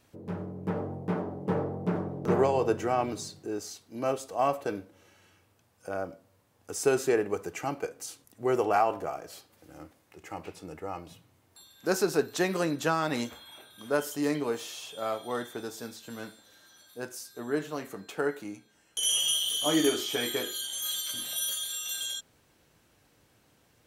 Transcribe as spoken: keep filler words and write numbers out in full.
The role of the drums is most often um, associated with the trumpets. We're the loud guys, you know, the trumpets and the drums. This is a jingling Johnny. That's the English uh, word for this instrument. It's originally from Turkey. All you do is shake it.